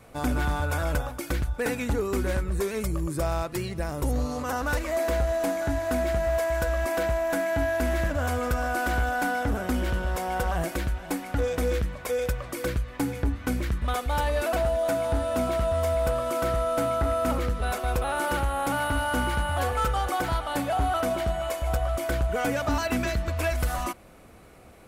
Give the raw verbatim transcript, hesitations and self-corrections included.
Na na na na. Make you show them say you sabi dance. Ooh mama yeah, mama. Hey, hey, hey. Mama yo, mama, mama, mama yo. Girl your body make me crazy.